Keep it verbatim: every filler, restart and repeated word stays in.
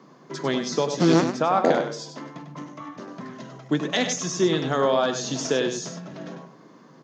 between sausages and tacos. With ecstasy in her eyes, she says,